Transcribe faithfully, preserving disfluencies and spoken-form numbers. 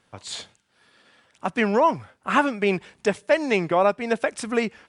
But I've been wrong. I haven't been defending God. I've been effectively